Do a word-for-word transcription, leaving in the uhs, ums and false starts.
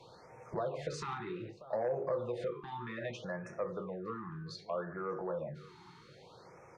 Like Fasadi, all of the football management of the Maroons are Uruguayan.